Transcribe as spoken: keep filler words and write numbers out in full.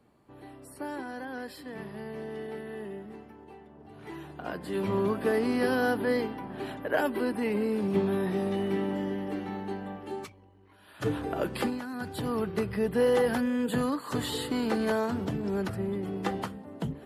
सारा शहर आज हो गई आवे रब दी महर, अखियां चो डिगदे हंजू खुशियां दे।